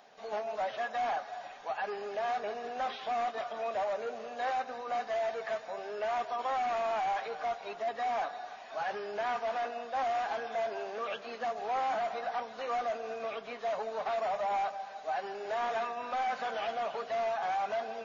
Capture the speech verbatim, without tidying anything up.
رشدا وأنا منا الصالحون ومنا دون ذلك كنا طرائق قددا وأنا ظننا أن لن نعجز الله في الأرض ولن نعجزه هربا وأنا لما سمعنا الهدى آمنا